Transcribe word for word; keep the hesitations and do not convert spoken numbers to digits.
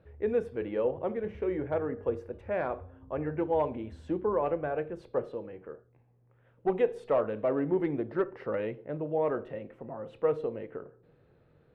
In this video, I'm going to show you how to replace the tap on your DeLonghi Super Automatic Espresso Maker. We'll get started by removing the drip tray and the water tank from our espresso maker.